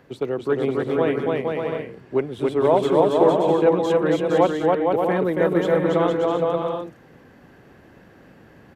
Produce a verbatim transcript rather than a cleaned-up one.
that are bringing the claim. Witnesses are also also demonstrating what, what the family members have on.